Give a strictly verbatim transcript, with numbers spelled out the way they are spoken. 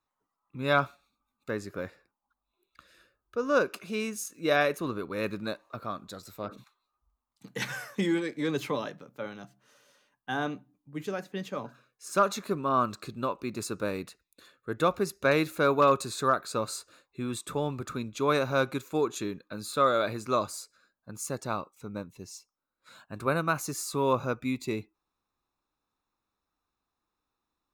Yeah, basically. But look, he's yeah, it's all a bit weird, isn't it? I can't justify. you're you're gonna try, but fair enough. Um, would you like to finish off? Such a command could not be disobeyed. Rhodopis bade farewell to Charaxos, who was torn between joy at her good fortune and sorrow at his loss, and set out for Memphis. And when Amasis saw her beauty,